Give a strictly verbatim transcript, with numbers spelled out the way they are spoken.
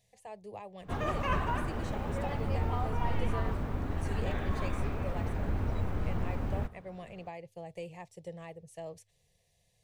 lifestyle do I want to live? See, we should all start with that. I deserve to be able to chase the lifestyle. And I don't ever want anybody to feel like they have to deny themselves